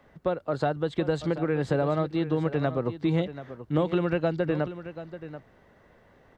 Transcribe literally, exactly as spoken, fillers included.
पर और सात बज के दस मिनट को ट्रेन से रवाना होती है, दो मिनट ट्रेन पर रुकती है। नौ किलोमीटर का अंतर ट्रेन